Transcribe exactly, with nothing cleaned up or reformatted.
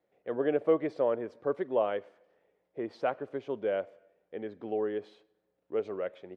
And we're going to focus on His perfect life, His sacrificial death, and His glorious resurrection.